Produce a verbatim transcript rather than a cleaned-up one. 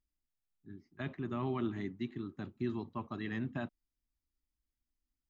الاكل ده هو اللي هيديك التركيز والطاقه دي، لان انت